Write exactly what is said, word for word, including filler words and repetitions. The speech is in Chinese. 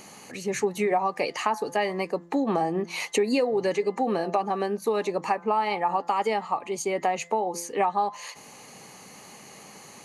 这些数据，然后给他所在的那个部门，就是业务的这个部门，帮他们做这个 pipeline， 然后搭建好这些 dashboards， 然后